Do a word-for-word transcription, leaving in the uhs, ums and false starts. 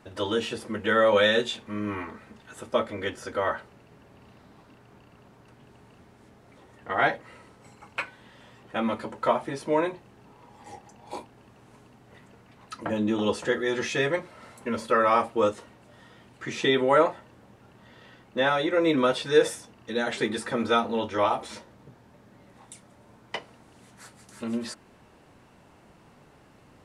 A delicious Maduro edge. Mmm, that's a fucking good cigar. Alright. Had my cup of coffee this morning. I'm going to do a little straight razor shaving. I'm going to start off with pre-shave oil. Now, you don't need much of this. It actually just comes out in little drops. And you just